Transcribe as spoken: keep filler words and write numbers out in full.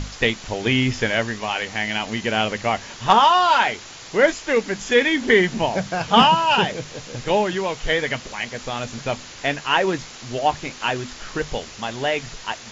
state police and everybody hanging out. We get out of the car. Hi! We're stupid city people. Hi! Like, oh, are you okay? They got blankets on us and stuff. And I was walking. I was crippled. My legs... I,